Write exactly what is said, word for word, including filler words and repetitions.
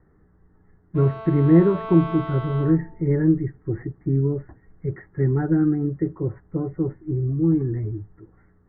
Los primeros computadores eran dispositivos extremadamente costosos y muy lentos.